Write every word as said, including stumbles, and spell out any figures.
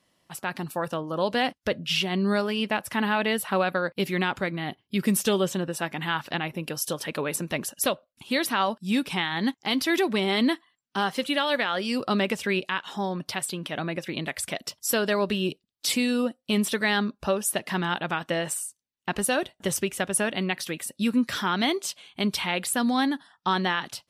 back and forth a little bit, but generally that's kind of how it is. However, if you're not pregnant, you can still listen to the second half, and I think you'll still take away some things. So here's how you can enter to win a fifty dollars value omega three at-home testing kit, omega three index kit. So there will be two Instagram posts that come out about this episode, this week's episode and next week's. You can comment and tag someone on that